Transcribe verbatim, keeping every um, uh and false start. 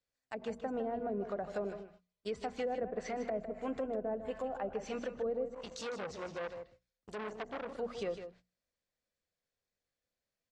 Aquí está mi alma y mi corazón, y esta ciudad representa ese punto neurálgico al que siempre puedes y quieres volver, donde está tu refugio,